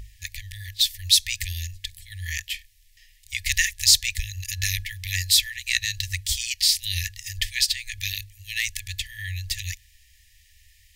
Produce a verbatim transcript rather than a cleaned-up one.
that converts from SpeakOn to quarter inch. You connect the SpeakOn adapter by inserting it into the keyed slot and twisting about one eighth of a turn until it